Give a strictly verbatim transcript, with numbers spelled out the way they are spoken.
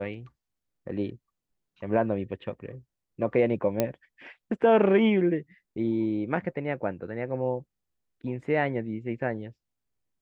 ahí, feliz, temblando mi pochoclo. No quería ni comer. Está horrible. Y más que tenía cuánto, tenía como quince años, dieciséis años.